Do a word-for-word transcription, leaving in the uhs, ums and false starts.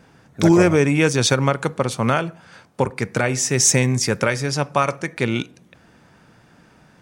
Tú deberías de hacer marca personal porque traes esencia, traes esa parte que... El,